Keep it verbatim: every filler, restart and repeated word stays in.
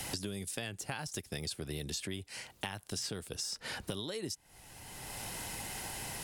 is doing fantastic things for the industry at the surface. The latest